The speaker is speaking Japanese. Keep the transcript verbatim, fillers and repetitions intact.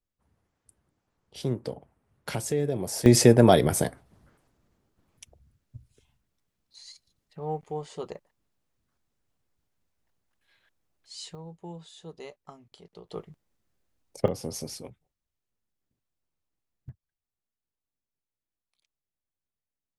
ヒント。火星でも水星でもありません。消防署で、消防署でアンケートを取る。そうそうそうそう。